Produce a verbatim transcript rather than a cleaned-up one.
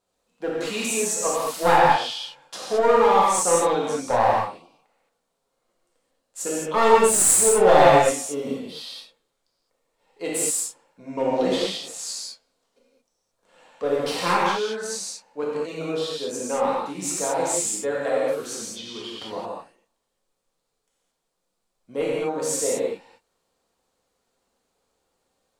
the pieces of flesh torn off someone's body. It's an uncivilized image. It's malicious. But it captures what the English does not. These guys see they're out for some Jewish blood. Make no mistake.